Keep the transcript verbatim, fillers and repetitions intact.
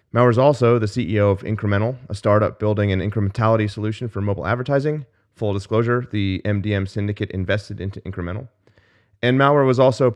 Maurer is also the C E O of Incremental, a startup building an incrementality solution for mobile advertising. Full disclosure, the M D M syndicate invested into Incremental. And Maurer was also